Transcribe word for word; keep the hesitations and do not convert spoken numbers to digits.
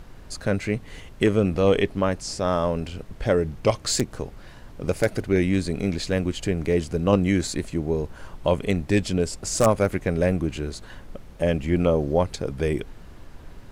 this country, even though it might sound paradoxical. The fact that we're using English language to engage the non-use, if you will, of indigenous South African languages, and you know what they